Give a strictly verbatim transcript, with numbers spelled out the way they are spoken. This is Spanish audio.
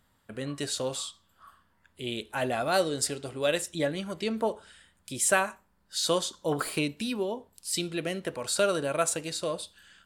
De repente sos eh, alabado en ciertos lugares y al mismo tiempo quizá sos objetivo simplemente por ser de la raza que sos,